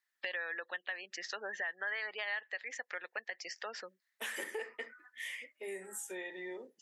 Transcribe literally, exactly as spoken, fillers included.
pero lo cuenta bien chistoso. O sea, no debería darte risa, pero lo cuenta chistoso. ¿En serio?